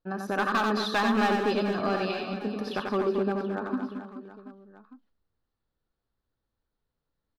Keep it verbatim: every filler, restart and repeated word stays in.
انا الصراحة مش فاهمة البي ان ار، يعني ممكن تشرحه لي كده بالراحة؟